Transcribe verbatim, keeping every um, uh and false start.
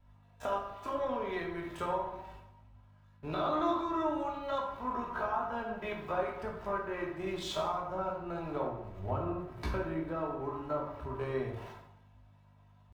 తత్వం ఏమిటో నలుగురు ఉన్నప్పుడు కాదండి బయటపడేది, సాధారణంగా ఒంటరిగా ఉన్నప్పుడే.